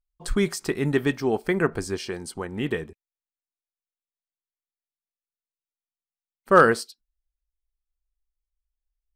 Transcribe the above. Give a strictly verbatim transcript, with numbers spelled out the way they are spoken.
tweaks to individual finger positions when needed. First,